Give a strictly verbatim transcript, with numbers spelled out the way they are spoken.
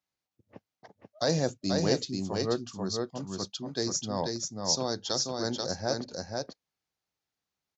I have been I waiting, have been for, waiting her for her to respond for two days, for two now. days now, so I just so went, I just ahead, went ahead